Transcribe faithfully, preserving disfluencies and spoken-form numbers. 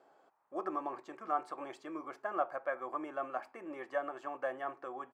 Wood Mamang Chintu Lan Sognish Jimugurstan La Papa Gomi Lam Lastin near Janag Jean Danyam to Wood